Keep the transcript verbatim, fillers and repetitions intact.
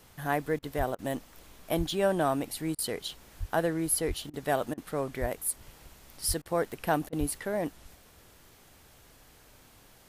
hybrid development, and geonomics research, other research and development projects to support the company's current